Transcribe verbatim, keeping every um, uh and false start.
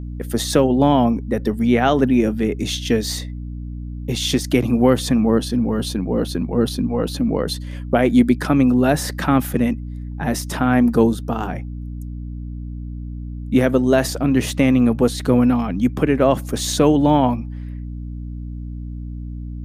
for so long that the reality of it is just, it's just getting worse and worse and worse and worse and worse and worse and worse, right? You're becoming less confident as time goes by. You have a less understanding of what's going on. You put it off for so long